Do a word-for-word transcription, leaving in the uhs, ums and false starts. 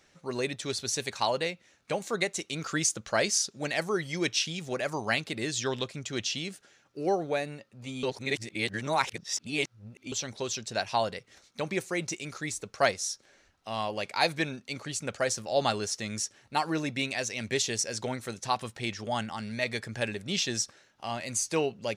related to a specific holiday, don't forget to increase the price whenever you achieve whatever rank it is you're looking to achieve, or when the closer and closer to that holiday. Don't be afraid to increase the price. Uh, like I've been increasing the price of all my listings, not really being as ambitious as going for the top of page one on mega competitive niches, uh, and still like